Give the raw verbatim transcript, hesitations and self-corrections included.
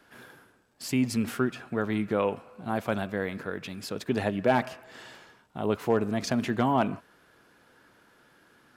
seeds and fruit wherever you go. And I find that very encouraging. So it's good to have you back. I look forward to the next time that you're gone.